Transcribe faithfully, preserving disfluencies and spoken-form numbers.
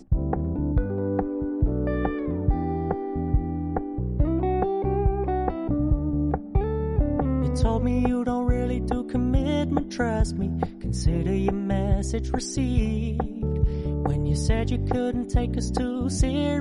Told me you don't really do commitment, trust me, consider your message received. When you said you couldn't take us too serious